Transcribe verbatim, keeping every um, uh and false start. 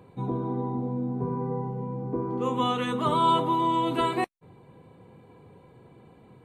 دوباره با